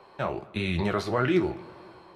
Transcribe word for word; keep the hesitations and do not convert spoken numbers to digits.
и не развалил,